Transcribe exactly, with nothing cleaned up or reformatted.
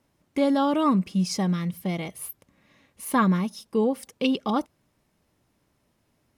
دلارام پیش من فرست. سمک گفت ای آتش